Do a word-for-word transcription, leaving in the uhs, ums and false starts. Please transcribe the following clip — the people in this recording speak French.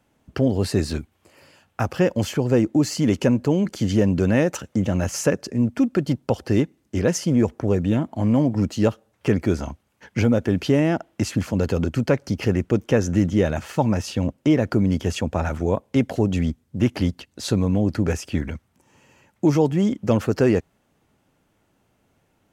pondre ses œufs. Après, on surveille aussi les canetons qui viennent de naître. Il y en a sept, une toute petite portée, et la silure pourrait bien en engloutir quelques-uns. Je m'appelle Pierre et suis le fondateur de Toutac qui crée des podcasts dédiés à la formation et la communication par la voix et produit Déclic, ce moment où tout bascule. Aujourd'hui, dans le fauteuil